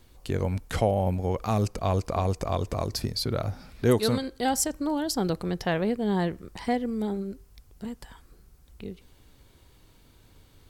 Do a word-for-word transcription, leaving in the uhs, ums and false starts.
om kameror, allt, allt, allt, allt, allt finns ju där. Det är också... Jo, men jag har sett några sådana dokumentärer. Vad heter den här? Herman... Vad heter han? Gud.